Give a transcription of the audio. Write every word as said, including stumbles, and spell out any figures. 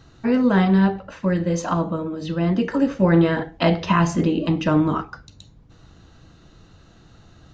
The lineup for this album was Randy California, Ed Cassidy, and John Locke.